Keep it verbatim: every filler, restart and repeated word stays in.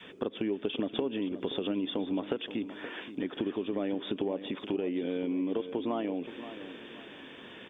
Pracują też na co dzień, wyposażeni są w maseczki, których używają w sytuacji, w której rozpoznają